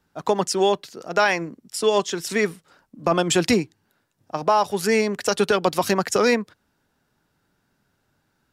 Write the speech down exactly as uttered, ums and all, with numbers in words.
עקום התשואות, עדיין תשואות של סביב בממשלתי, ארבעה אחוזים, קצת יותר בטווחים הקצרים,